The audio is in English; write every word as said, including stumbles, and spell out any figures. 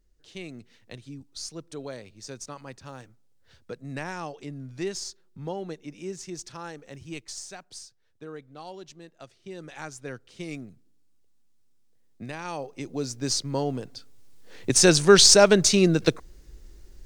king, and he slipped away. He said, it's not my time. But now, in this moment, it is his time, and he accepts their acknowledgement of him as their king. Now it was this moment. It says, verse seventeen, that the